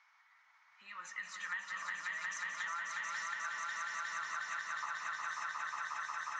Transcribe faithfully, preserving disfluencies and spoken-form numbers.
He was instrumental in